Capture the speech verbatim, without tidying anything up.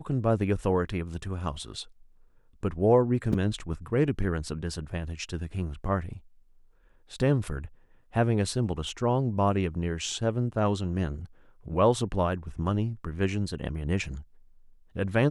broken by the authority of the two houses, but war recommenced with great appearance of disadvantage to the king's party. Stamford, having assembled a strong body of near seven thousand men, well supplied with money, provisions, and ammunition, advanced